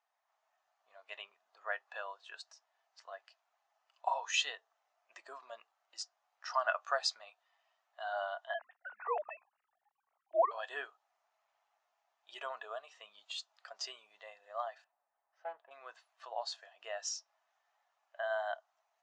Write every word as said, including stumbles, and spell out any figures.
you know, getting the red pill is just, it's like, oh shit, the government is trying to oppress me, uh, and control me. What do I do? You don't do anything, you just continue your daily life. Same thing with philosophy, I guess. Uh,